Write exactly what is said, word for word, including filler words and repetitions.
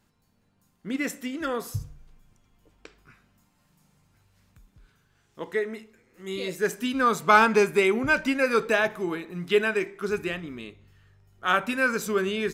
¡Mi destinos! Ok, mi, mis ¿Qué? destinos van desde una tienda de otaku llena de cosas de anime a tiendas de souvenirs